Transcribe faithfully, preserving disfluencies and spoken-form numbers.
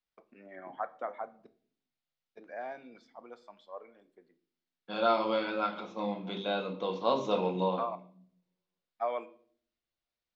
يعني وحتى لحد الان اصحابي لسه مصورين الفيديو. يا لهوي يا جدع، قسما بالله ده انت بتهزر والله. اه اه والله